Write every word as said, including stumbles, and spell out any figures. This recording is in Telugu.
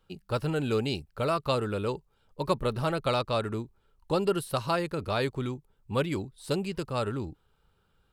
కథనంలోని కళాకారులలో ఒక ప్రధాన కళాకారుడు, కొందరు సహాయక గాయకులు మరియు సంగీతకారులు.